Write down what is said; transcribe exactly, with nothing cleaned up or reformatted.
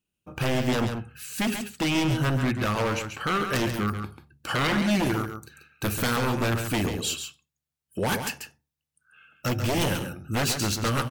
pay them fifteen hundred dollars per acre per year to fallow their fields. What? Again, this does not